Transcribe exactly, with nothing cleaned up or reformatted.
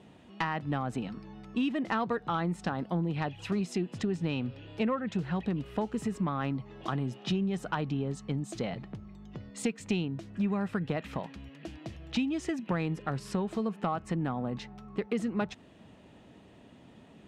ad nauseum. Even Albert Einstein only had three suits to his name in order to help him focus his mind on his genius ideas instead. sixteen. You are forgetful. Geniuses' brains are so full of thoughts and knowledge, there isn't much